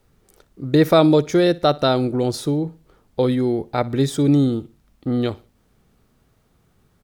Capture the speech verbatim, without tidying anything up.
Befa mocoe tata ngluansu oyu ablisu ni nyo.